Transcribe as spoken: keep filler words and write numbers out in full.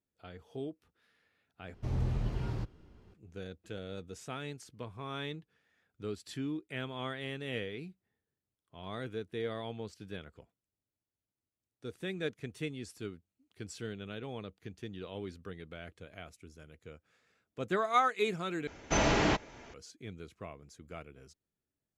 I hope I that uh, the science behind those two mRNA are that they are almost identical. The thing that continues to concern, and I don't want to continue to always bring it back to AstraZeneca, but there are eight hundred in this province who got it as